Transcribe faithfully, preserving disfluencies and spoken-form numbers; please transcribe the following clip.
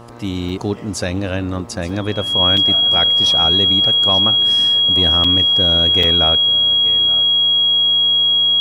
die guten Sängerinnen und Sänger wieder freuen, die praktisch alle wiederkommen. Wir haben mit der G L A